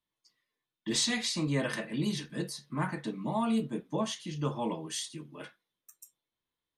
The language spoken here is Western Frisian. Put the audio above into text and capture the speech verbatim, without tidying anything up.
De sechstjinjierrige Elisabeth makket de manlju by boskjes de holle oer stjoer.